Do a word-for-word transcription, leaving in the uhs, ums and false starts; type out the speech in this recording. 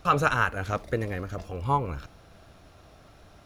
ความสะอาดนะครับเป็นยังไงบ้างครับของห้องนะครับ